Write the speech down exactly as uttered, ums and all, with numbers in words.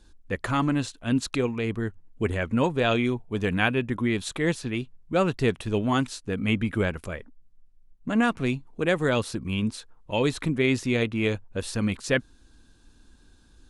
The commonest unskilled labor would have no value were there not a degree of scarcity relative to the wants that may be gratified. Monopoly, whatever else it means, always conveys the idea of some exception